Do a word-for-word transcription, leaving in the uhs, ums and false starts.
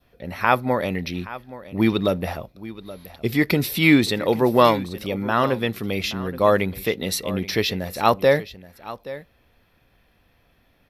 and have more energy, we would love to help. If you're confused and overwhelmed with the amount of information regarding fitness and nutrition that's out there,